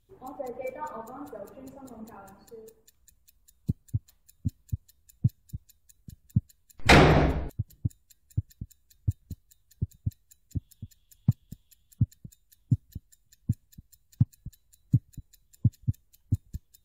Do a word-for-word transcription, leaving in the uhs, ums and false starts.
我最記得我嗰陣時好專心咁教緊書。